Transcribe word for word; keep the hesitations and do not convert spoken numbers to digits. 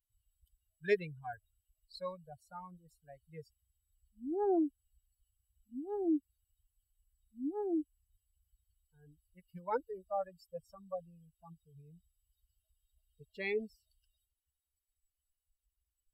bleeding heart. So the sound is like this. And if you want to encourage that somebody will come to him, the chains